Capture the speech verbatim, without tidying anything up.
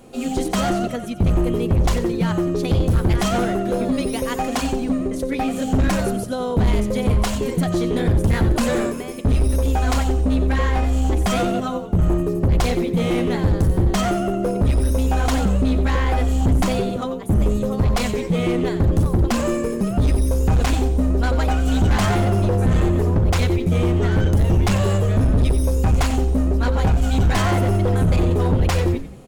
You just blush because you think a nigga's really out to change. That's hard. You figure I could leave you as free as a bird. Some slow ass jams to touch your nerves. Now observe. If you could be my wife, be right. I say ho, like every damn night. If you could be my wife, be right. I say ho, I say ho, like every damn night. If you could be my wife, be right, be right, like every damn night. If you could be my wife, be right, I say ho, like every.